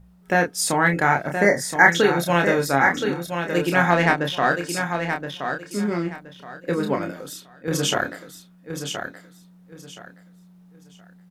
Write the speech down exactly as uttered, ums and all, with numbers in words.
that Soren got a fish. Actually, it was one of those. Um, Actually, it was one of those. Like you know how they have the sharks. Like you know how they have the sharks. Mm-hmm. It was one of those. It was a shark. It was a shark. It was a shark. It was a shark.